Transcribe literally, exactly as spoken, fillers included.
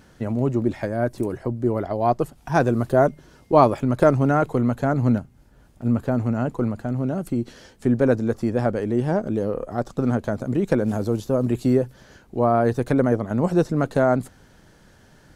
يموج بالحياة والحب والعواطف. هذا المكان واضح، المكان هناك والمكان هنا، المكان هناك والمكان هنا في في البلد التي ذهب إليها، اللي أعتقد أنها كانت أمريكا لأنها زوجته أمريكية، ويتكلم أيضا عن وحدة المكان.